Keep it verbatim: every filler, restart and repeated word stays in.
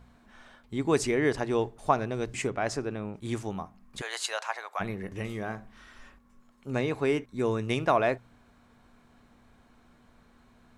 一过节日他就换的那个雪白色的那种衣服嘛，就是起到他这个管理人人员。每一回有领导来